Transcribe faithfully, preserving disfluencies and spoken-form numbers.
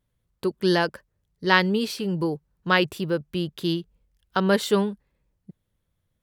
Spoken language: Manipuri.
ꯇꯨꯘꯂꯛ ꯂꯥꯟꯃꯤꯁꯤꯡꯕꯨ ꯃꯥꯏꯊꯤꯕ ꯄꯤꯈꯤ ꯑꯃꯁꯨꯡ